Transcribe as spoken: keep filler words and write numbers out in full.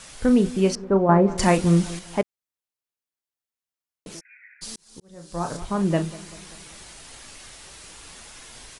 Prometheus, the wise Titan, had would have brought upon them.